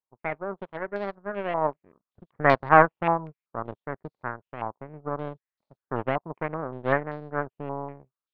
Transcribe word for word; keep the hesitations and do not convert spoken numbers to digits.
مصدق ستاره بدهد میزنه و تو کلاب هاوس هم دانشگاه که چند ساعته میذاره صحبت میکنه. اینجا اینه اینجا که